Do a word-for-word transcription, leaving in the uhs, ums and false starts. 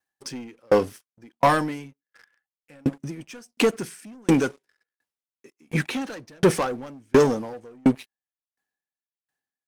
of the army, and you just get the feeling that you can't identify one villain, although you